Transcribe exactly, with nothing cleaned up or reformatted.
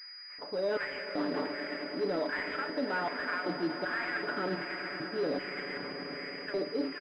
clarify. You know, I talked about how desire becomes healing. And it's